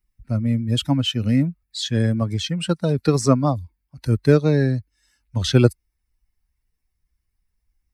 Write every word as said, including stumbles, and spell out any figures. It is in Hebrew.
פעמים יש כמה שירים שמרגישים שאתה יותר זמר, אתה יותר uh, מרשה לת...